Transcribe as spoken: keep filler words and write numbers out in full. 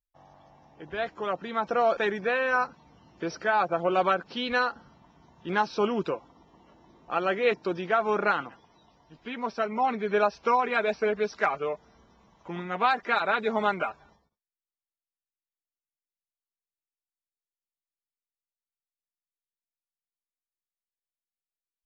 Ed ecco la prima trota iridea pescata con la barchina in assoluto, al laghetto di Gavorrano. Il primo salmonide della storia ad essere pescato con una barca radiocomandata.